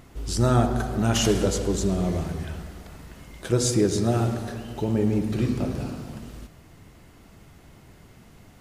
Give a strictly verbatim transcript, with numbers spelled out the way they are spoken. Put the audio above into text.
Znak našega spoznavanja. Krst je znak kome mi pripadamo.